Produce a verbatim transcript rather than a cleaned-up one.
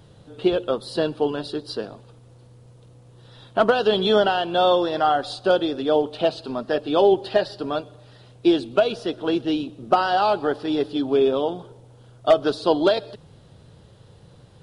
pit of sinfulness itself. Now, brethren, you and I know in our study of the Old Testament that the Old Testament is basically the biography, if you will, of the select